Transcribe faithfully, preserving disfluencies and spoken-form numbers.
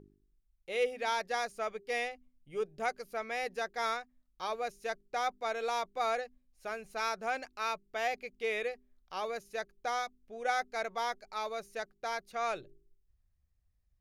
एहि राजासबकेँ युद्धक समय जकाँ आवश्यकता पड़लापर संसाधन आ पैक केर आवश्यकता पूरा करबाक आवश्यकता छल।